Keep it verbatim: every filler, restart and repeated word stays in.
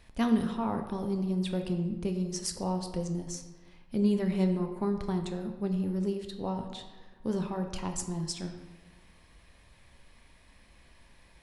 Down at heart, all Indians reckon digging's a squaw's business, and neither him nor Cornplanter, when he relieved watch, was a hard taskmaster.